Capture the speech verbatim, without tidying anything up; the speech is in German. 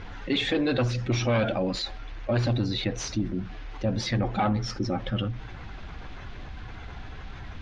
Ich finde, das sieht bescheuert aus, äußerte sich jetzt Steven, der bisher noch gar nichts gesagt hatte.